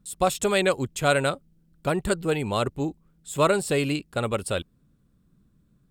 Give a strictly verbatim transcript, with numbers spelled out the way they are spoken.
స్పష్టమైన ఉచ్ఛారణ, కంఠధ్వని మార్పు, స్వరం శైలి కనబరచాలి.